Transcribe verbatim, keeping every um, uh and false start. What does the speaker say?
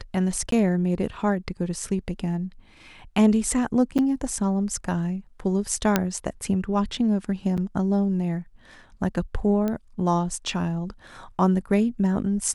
first, and the scare made it hard to go to sleep again. Andy sat looking at the solemn sky, full of stars that seemed watching over him alone there, like a poor, lost child, on the great mountains